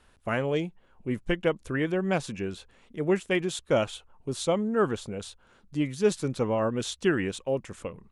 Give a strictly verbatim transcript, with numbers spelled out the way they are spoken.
Finally, we've picked up three of their messages in which they discuss, with some nervousness, the existence of our mysterious ultrophone.